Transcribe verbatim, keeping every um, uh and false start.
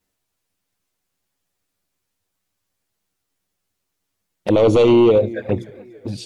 اللي هو زي